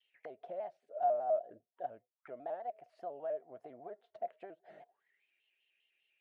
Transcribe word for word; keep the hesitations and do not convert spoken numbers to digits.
They cast uh, a dramatic silhouette with the rich textures